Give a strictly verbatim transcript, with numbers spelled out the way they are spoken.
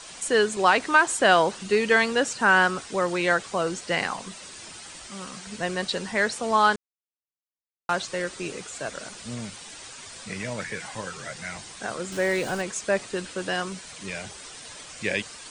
businesses like myself do during this time where we are closed down? Mm. They mentioned hair salon, massage therapy, et cetera. Mm. Yeah, y'all are hit hard right now. That was very unexpected for them. Yeah. Yeah.